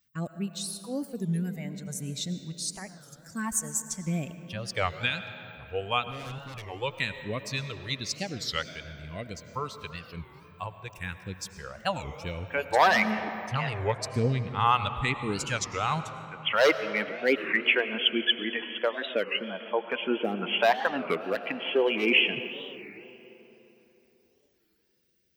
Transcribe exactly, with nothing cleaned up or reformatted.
Outreach School for the New Evangelization, which starts classes today. Just got that? A whole lot more. Taking a look at what's in the Rediscovered section in the August first edition of the Catholic Spirit. Hello, Joe. Good morning. Tell me what's going on. The paper is just out. That's right, and we have a great feature in this week's Rediscovered section that focuses on the sacrament of reconciliation.